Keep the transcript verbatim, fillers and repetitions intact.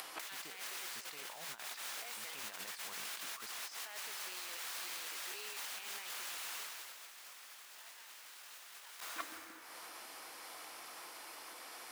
We did. We stayed all night. We came down next morning to keep Christmas. That is we, we needed. We came night to keep Christmas.